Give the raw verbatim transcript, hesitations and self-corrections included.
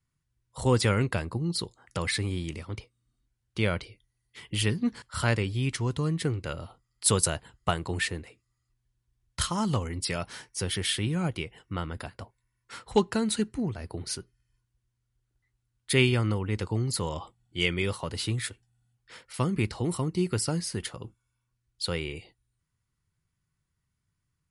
或叫人赶工作到深夜一两点，第二天人还得衣着端正地坐在办公室内。他老人家则是十一二点慢慢赶到，或干脆不来公司。这样努力的工作也没有好的薪水，反比同行低个三四成，所以